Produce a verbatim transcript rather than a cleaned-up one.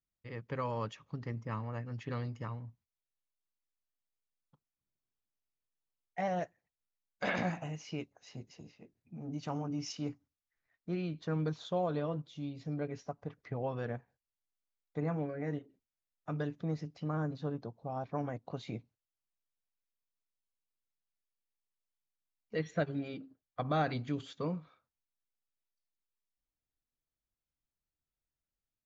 Ehm, però ci accontentiamo dai, non ci lamentiamo. Eh, eh sì, sì, sì, sì, diciamo di sì. Ieri c'era un bel sole, oggi sembra che sta per piovere. Speriamo magari, vabbè, il fine settimana di solito qua a Roma è così. E stavi a Bari, giusto?